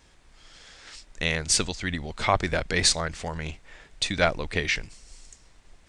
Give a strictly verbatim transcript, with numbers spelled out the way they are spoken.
And Civil three D will copy that baseline for me to that location.